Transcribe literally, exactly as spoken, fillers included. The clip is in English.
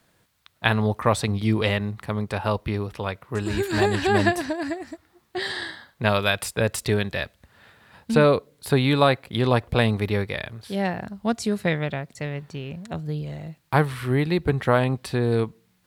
Animal Crossing U N coming to help you with like relief management. No, that's that's too in depth. So so you like you like playing video games. Yeah. What's your favorite activity of the year? I've really been trying to